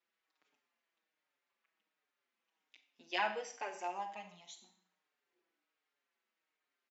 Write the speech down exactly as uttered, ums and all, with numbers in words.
Я бы сказала конечно.